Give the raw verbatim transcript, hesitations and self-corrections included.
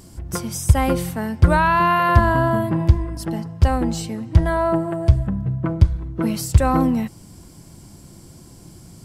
To safer grounds, but don't you know we're stronger?